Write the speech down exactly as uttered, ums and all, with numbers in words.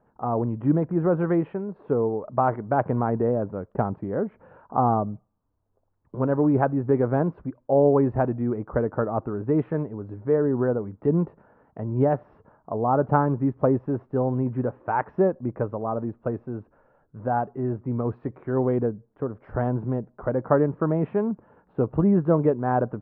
uh, when you do make these reservations. So back back in my day as a concierge, um, whenever we had these big events, we always had to do a credit card authorization. It was very rare that we didn't. And yes, a lot of times these places still need you to fax it, because a lot of these places, that is the most secure way to sort of transmit credit card information. So please don't get mad at the